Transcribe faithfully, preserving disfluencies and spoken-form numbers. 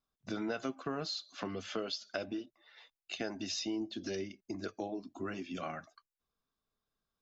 The nethercross from a first abbey can be seen today in the old graveyard.